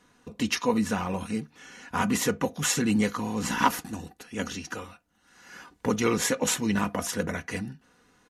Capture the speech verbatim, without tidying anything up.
tyčkovi zálohy a aby se pokusili někoho zhaftnout, jak říkal. Podělil se o svůj nápad s Lebrakem